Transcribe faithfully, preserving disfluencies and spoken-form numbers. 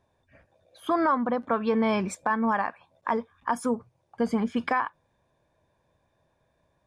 Su nombre proviene del hispano árabe "al-azú", que significa